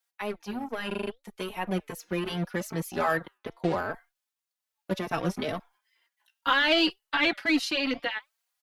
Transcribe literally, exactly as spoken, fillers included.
I do like that they had like this Raining Christmas yard decor, which I thought was new. I I appreciated that.